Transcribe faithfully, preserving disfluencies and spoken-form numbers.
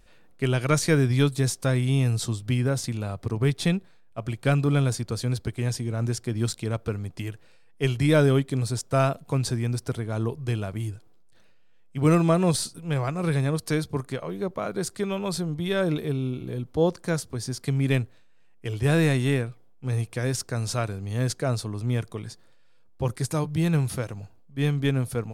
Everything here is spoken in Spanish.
que la gracia de Dios ya está ahí en sus vidas y la aprovechen aplicándola en las situaciones pequeñas y grandes que Dios quiera permitir el día de hoy que nos está concediendo este regalo de la vida. Y bueno, hermanos, me van a regañar ustedes porque, oiga, padre, es que no nos envía el, el, el podcast. Pues es que miren, el día de ayer me dediqué a descansar, es mi día de descanso los miércoles, porque he estado bien enfermo, bien, bien enfermo.